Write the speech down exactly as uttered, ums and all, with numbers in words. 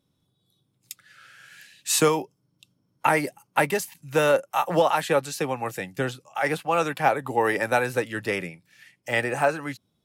So I I guess the, uh, well, actually, I'll just say one more thing. There's, I guess, one other category, and that is that you're dating. And it hasn't reached